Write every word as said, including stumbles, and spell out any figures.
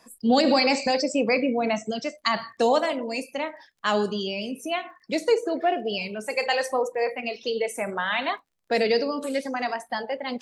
Muy buenas noches, Ivette, y buenas noches a toda nuestra audiencia. Yo estoy súper bien, no sé qué tal les fue a ustedes en el fin de semana, pero yo tuve un fin de semana bastante tranquilo.